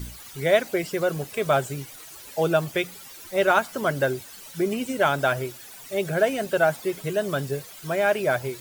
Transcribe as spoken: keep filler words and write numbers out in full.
गैर पेशेवर मुक्केबाज़ी ओलंपिक ऐं राष्ट्रमंडल ॿिन्ही जी रांदि आहे ऐं घणई अंतर्राष्ट्रीय खेलनि मंझि मयारी आहे।